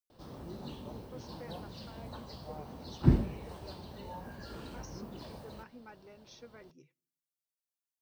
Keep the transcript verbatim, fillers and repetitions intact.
On peut faire la faille et Marie-Madeleine Chevalier.